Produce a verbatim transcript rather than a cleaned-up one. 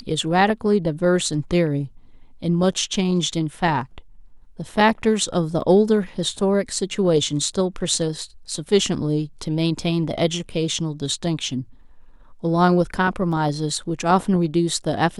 is radically diverse in theory and much changed in fact. The factors of the older historic situation still persist sufficiently to maintain the educational distinction, along with compromises which often reduce the efficacy